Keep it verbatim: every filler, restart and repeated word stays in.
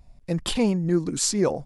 and Cain knew Lucille.